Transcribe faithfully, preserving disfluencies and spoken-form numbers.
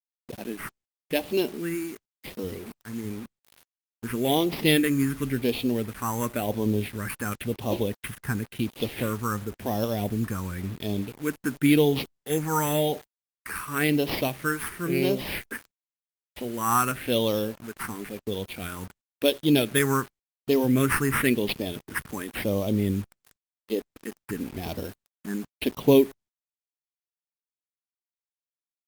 That is definitely true. I mean, there's a long-standing musical tradition where the follow-up album is rushed out to the public to kind of keep the fervor of the prior album going. And with the Beatles, overall, kind of suffers from mm. this. It's a lot of filler with songs like Little Child. But, you know, they were they were mostly a singles band at this point, so, I mean, it, it didn't matter. And to quote